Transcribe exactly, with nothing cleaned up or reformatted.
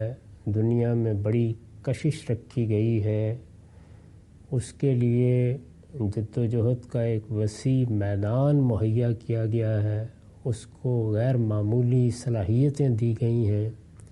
दुनिया में बड़ी कशिश रखी गई है, उसके लिए जद्दोजहद का एक वसी मैदान मुहैया किया गया है, उसको गैर मामूली सलाहियतें दी गई हैं।